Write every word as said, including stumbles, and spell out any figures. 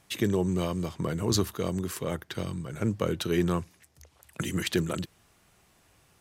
genommen haben, nach meinen Hausaufgaben gefragt haben, mein Handballtrainer. Und ich möchte im Land